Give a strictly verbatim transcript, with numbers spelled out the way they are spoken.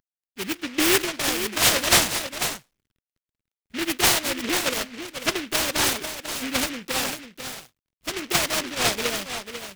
อย่าที่ติดดีเรื่องอะไรได้ได้ไม่ได้แก้อะไรมึงพูดไปเลยถ้ามึงแก้ได้มึงจะให้มึงแก้ถ้ามึงแก้ได้มึงออกไปเลย